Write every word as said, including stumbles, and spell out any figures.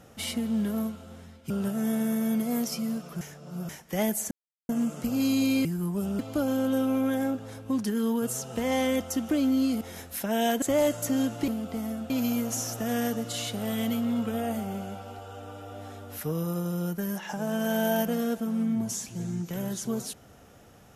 should know, you learn as you grow. That's some people around will do what's bad to bring you. Father said to be down, be a star that's shining bright. For the heart of a Muslim does what's